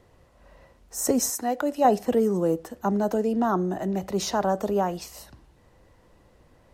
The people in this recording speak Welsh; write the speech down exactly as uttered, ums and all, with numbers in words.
Saesneg oedd iaith yr aelwyd am nad oedd ei mam yn medru siarad yr iaith.